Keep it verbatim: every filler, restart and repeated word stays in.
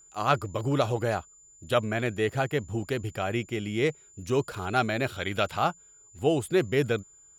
آگ بگولا ہو گیا جب میں نے دیکھا کہ بھوکے بھکاری کے لیے جو کھانا میں نے خریدا تھا وہ اس نے بے دردی